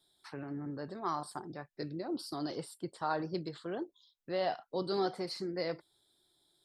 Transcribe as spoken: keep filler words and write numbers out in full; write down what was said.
fırınında değil mi Alsancak'ta biliyor musun? Ona eski tarihi bir fırın ve odun ateşinde